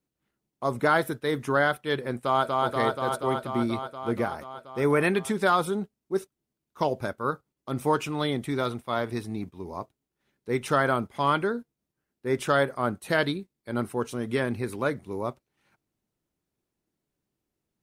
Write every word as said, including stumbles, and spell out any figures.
of guys that they've drafted and thought, thought okay, that's going to be the guy. They went into two thousand with Culpepper. Unfortunately, in two thousand five, his knee blew up. They tried on Ponder. They tried on Teddy. And unfortunately, again, his leg blew up.